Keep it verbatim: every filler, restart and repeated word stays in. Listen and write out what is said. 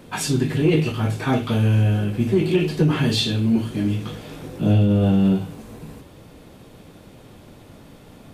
احسن ذكريات اللي قاعده تعلق في ذهنك اللي ما تتمحاش من مخك يعني؟ آه